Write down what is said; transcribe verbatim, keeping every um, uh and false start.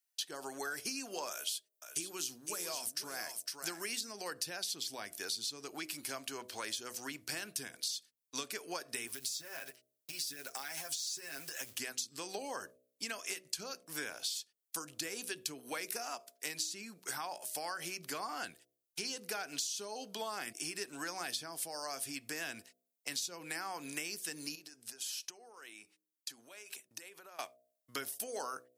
discover where he was. He was way, he was off, track. way off track. The reason the Lord tests us like this is so that we can come to a place of repentance. Look at what David said. He said, I have sinned against the Lord. You know, it took this for David to wake up and see how far he'd gone. He had gotten so blind, he didn't realize how far off he'd been. And so now Nathan needed this story to wake David up before